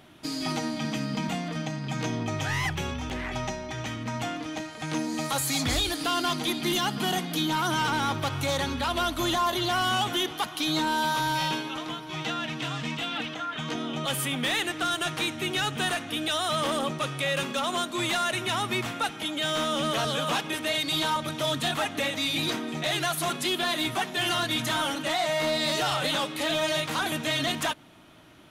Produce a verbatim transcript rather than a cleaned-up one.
असी मेहनतां नाल कीतियां तरक्कियां, पक्के रंगां वांगू यारियां भी पक्कियां। असी मेहनतां नाल कीतियां तरक्कियां, पक्के रंगां वांगू यारियां भी पक्कियां। गल वड्डदे नी आप तो जे वड्डे दी, ए ना सोची वैरी वड्डना नी जाणदे। यार औखे वेले खड़दे ने